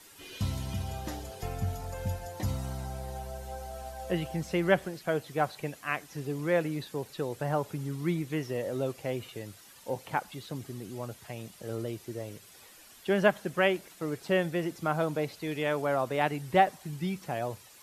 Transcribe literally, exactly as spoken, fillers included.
As you can see, reference photographs can act as a really useful tool for helping you revisit a location or capture something that you want to paint at a later date. Join us after the break for a return visit to my home-based studio, where I'll be adding depth and detail